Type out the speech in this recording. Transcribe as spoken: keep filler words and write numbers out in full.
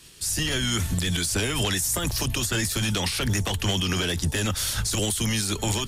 C A E des Deux-Sèvres. Les cinq photos sélectionnées dans chaque département de Nouvelle-Aquitaine seront soumises au vote.